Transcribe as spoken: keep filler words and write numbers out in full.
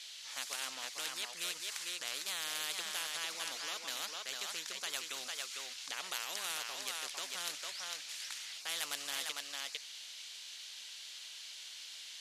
hoặc là một đôi dép nghiêng để uh, chúng ta thay qua một lớp nữa để trước khi chúng ta vào chuồng đảm bảo uh, phòng dịch được tốt hơn. Đây là mình uh, mình